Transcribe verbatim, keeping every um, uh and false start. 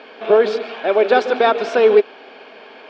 Bruce, and we're just about to see with